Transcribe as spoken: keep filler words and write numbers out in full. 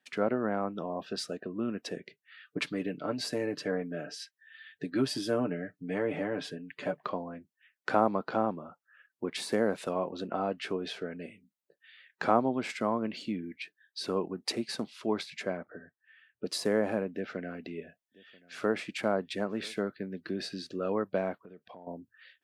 strut around the office like a lunatic, which made an unsanitary mess. The goose's owner, Mary Harrison, kept calling Kama Kama, which Sarah thought was an odd choice for a name. Kama was strong and huge, so it would take some force to trap her, but Sarah had a different idea. First she tried gently stroking the goose's lower back with her palm,